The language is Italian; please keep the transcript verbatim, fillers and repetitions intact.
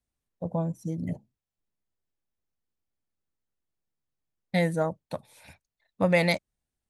lo consiglio. Esatto. Va bene.